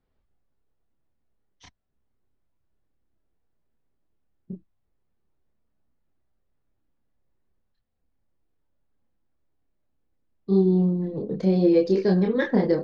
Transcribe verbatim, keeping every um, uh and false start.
Ừm, thì chỉ cần nhắm mắt là được.